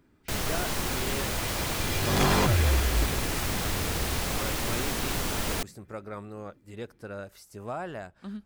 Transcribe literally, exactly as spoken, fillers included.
Я не... допустим, программного директора фестиваля, угу.